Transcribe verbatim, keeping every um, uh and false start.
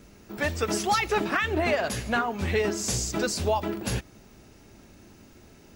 Bit of sleight of hand here. Now, Mister Swap.